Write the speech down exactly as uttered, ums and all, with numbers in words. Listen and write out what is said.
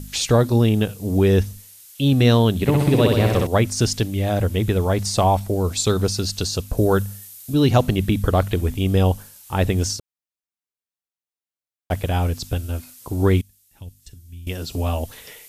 struggling with email and you don't feel like you have the right system yet, or maybe the right software or services to support really helping you be productive with email, I think this is, check it out. It's been a great help to me as well.